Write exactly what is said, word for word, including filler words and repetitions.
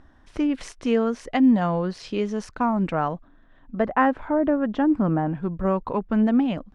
Thief steals and knows he is a scoundrel, but I've heard of a gentleman who broke open the mail.